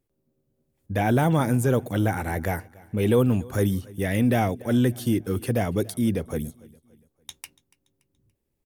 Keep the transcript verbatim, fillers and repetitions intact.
Da alama an zira ƙwallo a raga mai launin fari yayin da ƙwallo ke ɗauke da baƙi da fari.